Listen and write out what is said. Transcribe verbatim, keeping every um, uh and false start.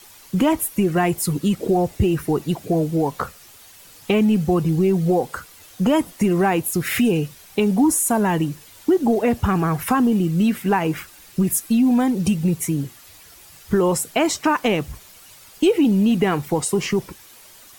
get the right to equal pay for equal work. Anybody wey work get the right to fair and good salary wey go help am and family live life with human dignity plus extra help if e need am for social